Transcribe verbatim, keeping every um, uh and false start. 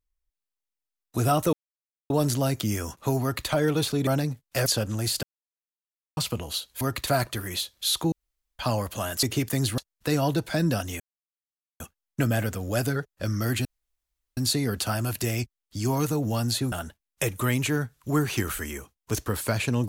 Without the ones like you, who work tirelessly running, and suddenly stop. Hospitals, work factories, school, power plants to keep things running. They all depend on you. No matter the weather, emergency, or time of day, you're the ones who run. At Grainger, we're here for you with professional